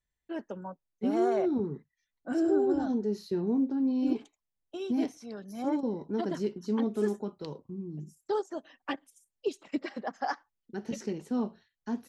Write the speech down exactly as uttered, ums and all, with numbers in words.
ると思って、うん、そうなんですよ、本当に。いいですよね。そう、なんかじ地元のこと。うん、そうそう、暑いしてたら。まあ確かにそう、暑